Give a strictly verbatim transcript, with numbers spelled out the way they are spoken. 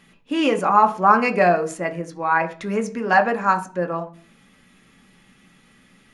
"He is off long ago," said his wife, "to his beloved hospital."